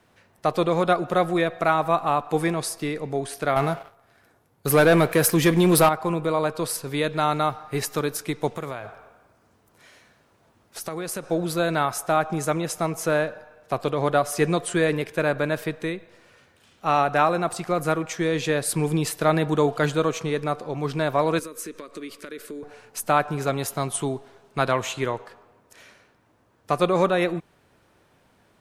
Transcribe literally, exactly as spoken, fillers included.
Tato dohoda upravuje práva a povinnosti obou stran. Vzhledem ke služebnímu zákonu byla letos vyjednána historicky poprvé. Vztahuje se pouze na státní zaměstnance, tato dohoda sjednocuje některé benefity a dále například zaručuje, že smluvní strany budou každoročně jednat o možné valorizaci platových tarifů státních zaměstnanců na další rok. Tato dohoda je